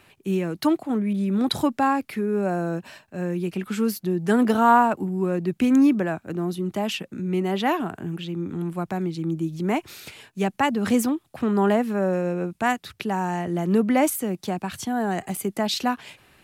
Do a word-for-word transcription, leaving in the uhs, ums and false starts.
Et euh, tant qu'on ne lui montre pas qu'il euh, euh, y a quelque chose de, d'ingrat ou euh, de pénible dans une tâche ménagère, donc j'ai, on ne voit pas mais j'ai mis des guillemets, il n'y a pas de raison qu'on n'enlève euh, pas toute la, la noblesse qui appartient à, à ces tâches-là.